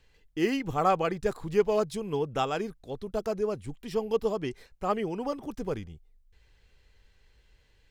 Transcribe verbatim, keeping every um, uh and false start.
এই ভাড়া বাড়িটা খুঁজে পাওয়ার জন্য দালালির কত টাকা দেওয়া যুক্তিসঙ্গত হবে তা আমি অনুমান করতে পারিনি!